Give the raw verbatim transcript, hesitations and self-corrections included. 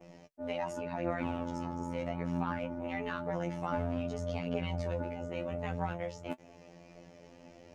They ask you how you are, you just have to say that you're fine when you're not really fine, but you just can't get into it because they would never understand.